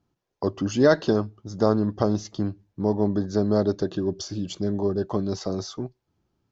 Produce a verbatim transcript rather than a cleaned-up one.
Otóż jakie, zdaniem pańskim, mogą być zamiary takiego psychicznego rekonesansu?